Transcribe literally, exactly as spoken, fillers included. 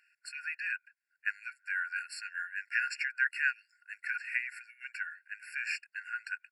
So they did, and lived there that summer and pastured their cattle, and cut hay for the winter, and fished and hunted.